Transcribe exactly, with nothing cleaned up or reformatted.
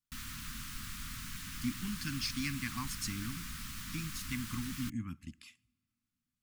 Die unten stehende Aufzählung dient dem groben Überblick.